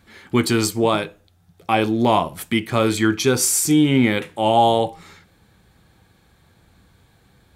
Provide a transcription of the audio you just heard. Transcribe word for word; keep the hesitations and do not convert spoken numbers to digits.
which is what I love, because you're just seeing it all